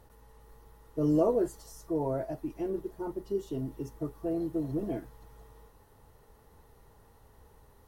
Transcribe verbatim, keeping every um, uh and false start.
The lowest score at the end of the competition is proclaimed the winner.